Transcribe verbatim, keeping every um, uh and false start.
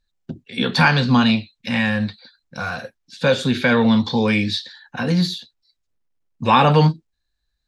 you know, time is money, and uh, especially federal employees, uh, they just, a lot of them